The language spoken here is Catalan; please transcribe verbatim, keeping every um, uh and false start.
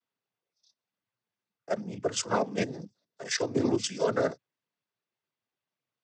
A mi personalment això m'il·lusiona.